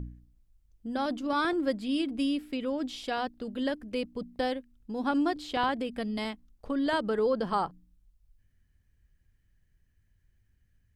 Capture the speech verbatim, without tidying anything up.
नौजुआन वजीर दी फिरोज शाह तुगलक दे पुत्तर मुहम्मद शाह दे कन्नै खु'ल्ला बरोध हा।